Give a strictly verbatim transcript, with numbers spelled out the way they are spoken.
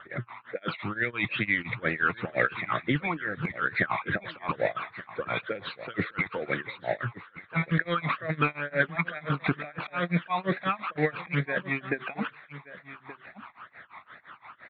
That's really huge when you're a smaller account. Even when you're a bigger account, it helps out a lot. So that's so critical when you're smaller. And going from the one thousand to nine thousand follower accounts, or things that you did that?